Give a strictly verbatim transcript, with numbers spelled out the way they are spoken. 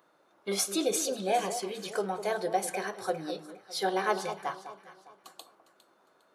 Le style est similaire à celui du commentaire de Bhaskara Ier sur l'Aravyata.